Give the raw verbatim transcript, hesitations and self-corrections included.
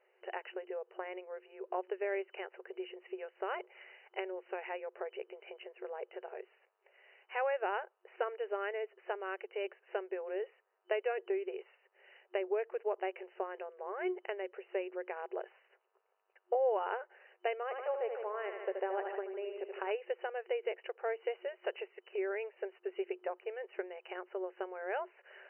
to actually do a planning review of the various council conditions for your site and also how your project intentions relate to those. However, some designers, some architects, some builders, they don't do this. They work with what they can find online and they proceed regardless. Or they might tell their clients that they'll actually need to pay for some of these extra processes, such as securing some specific documents from their council or somewhere else,